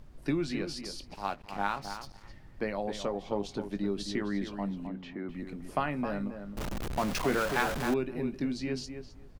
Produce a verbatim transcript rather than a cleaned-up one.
Enthusiasts podcast. They also host a video series on YouTube. You can find them on Twitter at Wood Enthusiasts